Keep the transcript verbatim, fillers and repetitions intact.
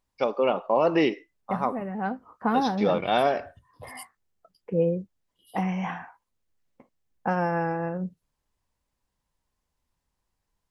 Cho câu nào khó hơn đi. Hóa học này hả? Khó là trường đấy. Ok. À, à,